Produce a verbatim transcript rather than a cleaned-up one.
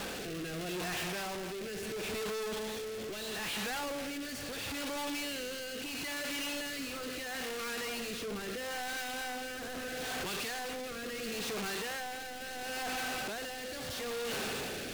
والأحبار بما استحفظوا والأحبار بما استحفظوا من كتاب الله وكانوا عليه شهداء وكانوا عليه شهداء فلا تخشوا